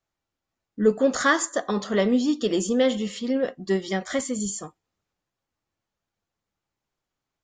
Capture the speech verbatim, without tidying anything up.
Le contraste entre la musique et les images du film devient très saisissant.